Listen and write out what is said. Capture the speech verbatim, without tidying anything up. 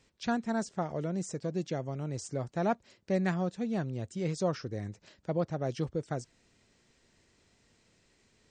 چند تن از فعالان ستاد جوانان اصلاح طلب به نهادهای امنیتی احضار شدند و با توجه به فضا